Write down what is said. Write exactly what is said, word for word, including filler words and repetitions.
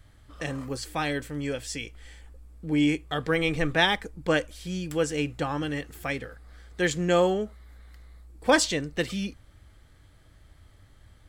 and was fired from U F C. We are bringing him back, but he was a dominant fighter. There's no question that he